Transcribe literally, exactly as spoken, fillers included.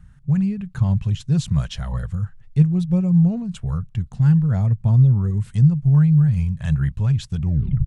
When he had accomplished this much, however, it was but a moment's work to clamber out upon the roof in the pouring rain and replace the door.